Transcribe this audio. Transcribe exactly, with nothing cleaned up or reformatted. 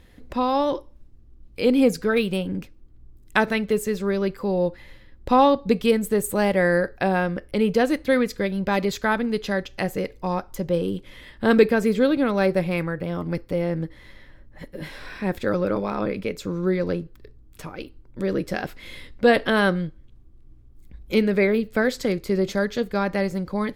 Paul, in his greeting, I think this is really cool. Paul begins this letter, um, and he does it through his greeting by describing the church as it ought to be, um, because he's really going to lay the hammer down with them. After a little while, it gets really tight, really tough. But um, in the very first two, to the church of God that is in Corinth,